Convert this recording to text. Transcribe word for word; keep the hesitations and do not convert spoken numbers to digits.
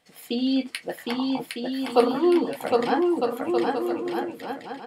The feed, the feed, feed, the feed, the feed,